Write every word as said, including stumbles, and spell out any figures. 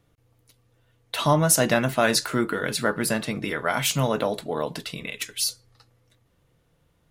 Thomas identifies Kruger as representing the irrational adult world to teenagers.